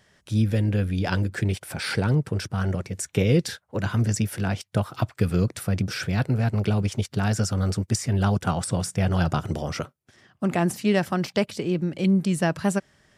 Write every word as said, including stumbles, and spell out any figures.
Energiewende wie angekündigt verschlankt und sparen dort jetzt Geld? Oder haben wir sie vielleicht doch abgewürgt? Weil die Beschwerden werden, glaube ich, nicht leiser, sondern so ein bisschen lauter, auch so aus der erneuerbaren Branche. Und ganz viel davon steckt eben in dieser Presse.